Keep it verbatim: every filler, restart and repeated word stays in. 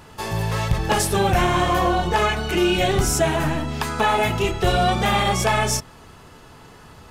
Pastoral da Criança, para que todas as